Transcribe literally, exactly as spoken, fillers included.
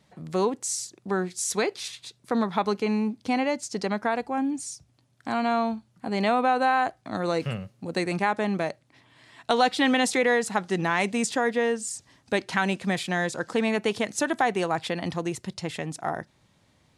votes were switched from Republican candidates to Democratic ones. I don't know how they know about that or like hmm. what they think happened, but election administrators have denied these charges, but county commissioners are claiming that they can't certify the election until these petitions are